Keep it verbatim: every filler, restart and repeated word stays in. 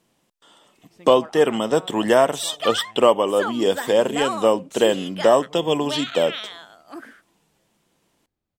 Pel terme de Trullars es troba la via fèrria del tren d'alta velocitat.